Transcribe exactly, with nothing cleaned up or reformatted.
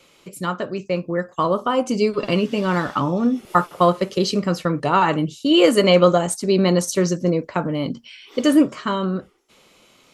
It's not that we think we're qualified to do anything on our own. Our qualification comes from God, and he has enabled us to be ministers of the new covenant. It doesn't come